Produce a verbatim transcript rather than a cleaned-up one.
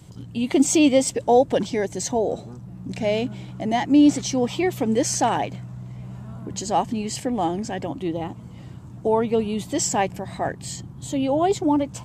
you can see this open here at this hole, okay? And that means that you'll hear from this side, which is often used for lungs. I don't do that. Or you'll use this side for hearts. So you always want to